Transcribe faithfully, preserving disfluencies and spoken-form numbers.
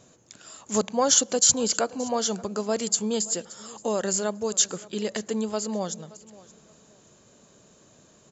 Вот можешь уточнить, как мы можем поговорить вместе о разработчиков или это невозможно?